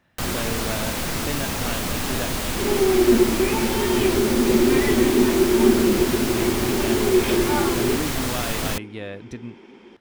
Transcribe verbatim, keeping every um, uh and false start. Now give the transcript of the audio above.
So uh, in that time we did actually and the reason why I uh, didn't